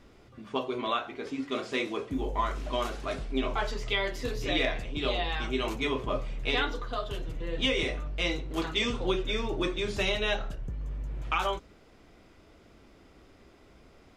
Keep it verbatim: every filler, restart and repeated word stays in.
fuck with him a lot because he's gonna say what people aren't gonna, like, you know, are too scared to say. Yeah, he don't yeah. he don't give a fuck. And cancel culture is a bitch. Yeah, yeah. And with cancel you culture. with you with you saying that, I don't